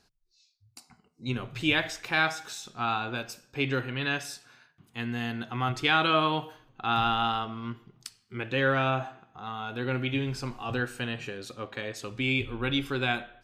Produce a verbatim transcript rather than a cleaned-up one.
you know, P X casks. Uh, that's Pedro Jimenez. And then Amontillado, um, Madeira. Uh, they're going to be doing some other finishes, okay? So be ready for that